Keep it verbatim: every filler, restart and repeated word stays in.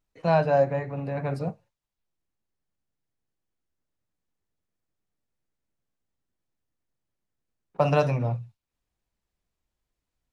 कितना आ जाएगा एक बंदे का खर्चा? पंद्रह दिन का?